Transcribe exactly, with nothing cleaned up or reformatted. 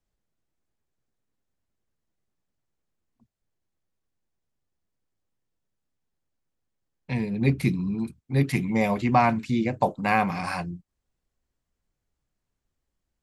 เออนึกถึงนึกถึงแมวที่บ้านพี่ก็ตบหน้าหมาหัน